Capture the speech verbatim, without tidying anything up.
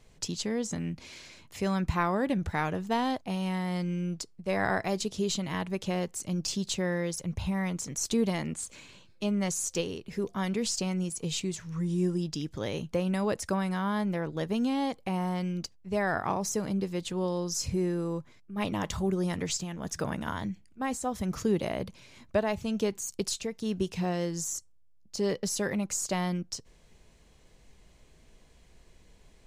teachers and feel empowered and proud of that. And there are education advocates and teachers and parents and students in this state who understand these issues really deeply. They know what's going on, they're living it, and there are also individuals who might not totally understand what's going on, myself included. But I think it's it's tricky because to a certain extent,